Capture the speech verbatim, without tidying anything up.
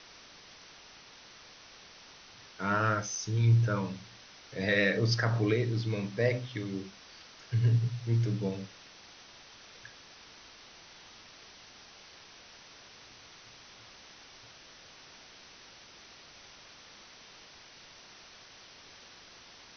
Ah, sim, então. É, os Capuleiros, Montecchio. Muito bom.